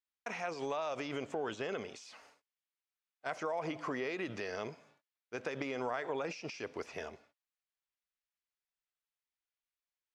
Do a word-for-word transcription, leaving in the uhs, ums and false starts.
God has love even for his enemies. After all, he created them that they be in right relationship with him.